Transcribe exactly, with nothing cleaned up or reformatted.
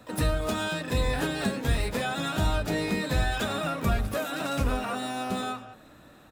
توريها الميقابي لعمرك تراها.